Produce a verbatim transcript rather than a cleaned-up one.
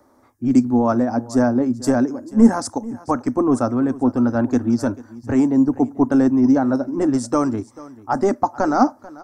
ఈడికి పోవాలి, అది చేయాలి, ఇది చేయాలి, ఇవన్నీ రాసుకో. ఇప్పటికిప్పుడు నువ్వు చదవలేకపోతున్న దానికి రీజన్ బ్రెయిన్ ఎందుకు ఒప్పుకుంటలేదు ఇది అన్నదాన్ని లిస్ట్ డౌన్ చేయి. అదే పక్కన